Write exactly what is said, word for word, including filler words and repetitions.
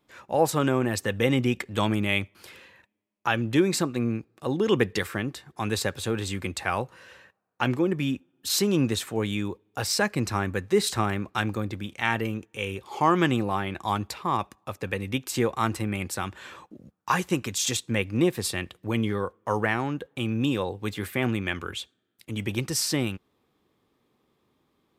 also known as the Benedict Domine. I'm doing something a little bit different on this episode, as you can tell. I'm going to be singing this for you a second time, but this time I'm going to be adding a harmony line on top of the Benedictio ante mensam. I think it's just magnificent when you're around a meal with your family members and you begin to sing